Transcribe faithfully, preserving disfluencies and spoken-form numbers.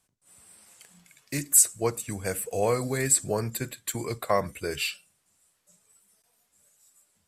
It's what you have always wanted to accomplish.